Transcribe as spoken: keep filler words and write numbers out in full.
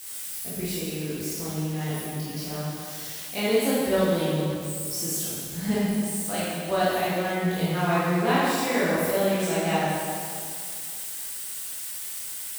I appreciate you explaining that in detail. And it's a building system. It's like what I learned and how I grew last year, or failures I have.